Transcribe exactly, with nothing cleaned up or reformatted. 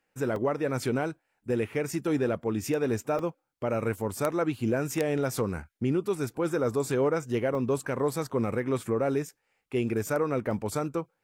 de la Guardia Nacional, del Ejército y de la Policía del Estado para reforzar la vigilancia en la zona. Minutos después de las doce horas llegaron dos carrozas con arreglos florales que ingresaron al camposanto